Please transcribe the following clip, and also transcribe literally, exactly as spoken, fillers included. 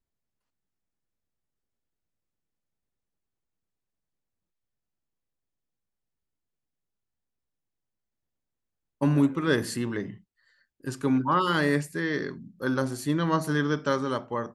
O muy predecible. Es como, ah, este, el asesino va a salir detrás de la puerta.